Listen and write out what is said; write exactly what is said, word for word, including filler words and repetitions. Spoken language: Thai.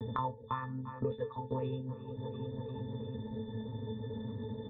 เอาความรู้สึกของตัวเอง